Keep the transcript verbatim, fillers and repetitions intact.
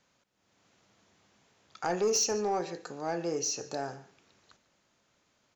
олеся новикова олеся да